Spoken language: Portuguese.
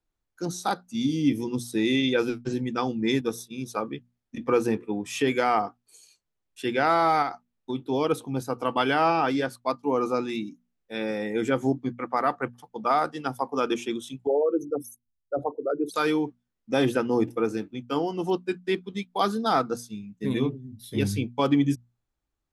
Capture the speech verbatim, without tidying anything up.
cansativo, não sei, às vezes me dá um medo assim, sabe? De, por exemplo, chegar, chegar oito horas, começar a trabalhar, aí às quatro horas ali é, eu já vou me preparar para ir para a faculdade, na faculdade eu chego cinco horas, e da, da faculdade eu saio dez da noite, por exemplo. Então eu não vou ter tempo de quase nada, assim, entendeu? Sim, E sim. assim, pode me dizer